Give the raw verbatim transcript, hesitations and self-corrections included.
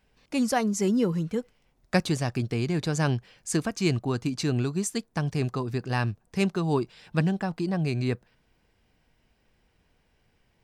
kinh doanh dưới nhiều hình thức. Các chuyên gia kinh tế đều cho rằng sự phát triển của thị trường logistics tăng thêm cơ hội việc làm, thêm cơ hội và nâng cao kỹ năng nghề nghiệp.